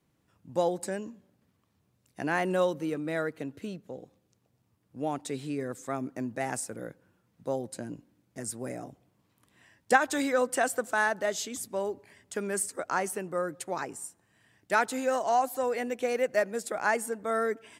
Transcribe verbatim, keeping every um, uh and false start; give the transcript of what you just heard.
Bolton, and I know the American people want to hear from Ambassador Bolton as well. Doctor Hill testified that she spoke to Mister Eisenberg twice. Doctor Hill also indicated that Mister Eisenberg